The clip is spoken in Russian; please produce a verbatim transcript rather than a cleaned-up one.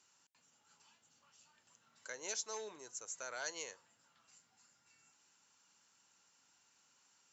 конечно умница старание